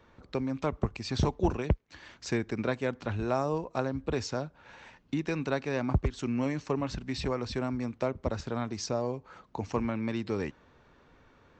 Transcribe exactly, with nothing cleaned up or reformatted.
ambiental, porque si eso ocurre, se tendrá que dar traslado a la empresa y tendrá que además pedirse un nuevo informe al Servicio de Evaluación Ambiental para ser analizado conforme al mérito de ello.